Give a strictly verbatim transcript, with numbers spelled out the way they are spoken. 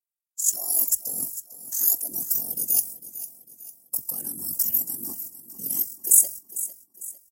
創薬とハーブの香りで心も体もリラックス。